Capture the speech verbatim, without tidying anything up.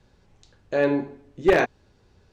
And yeah,